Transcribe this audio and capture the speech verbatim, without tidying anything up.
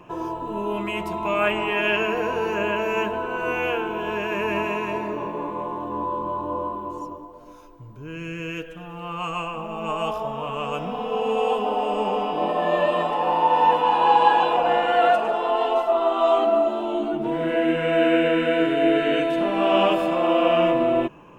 Mit paies betachano